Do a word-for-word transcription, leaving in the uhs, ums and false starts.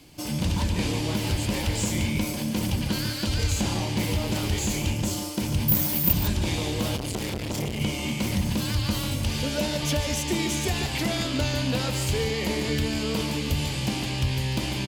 Tasty sacrament of sin.